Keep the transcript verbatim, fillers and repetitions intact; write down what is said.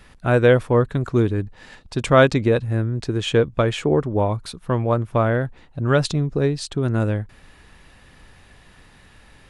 I therefore concluded to try to get him to the ship by short walks from one fire and resting place to another.